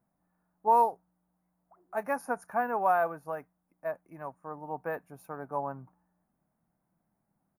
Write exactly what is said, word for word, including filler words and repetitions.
Well, I guess that's kind of why I was like, at, you know, for a little bit, just sort of going,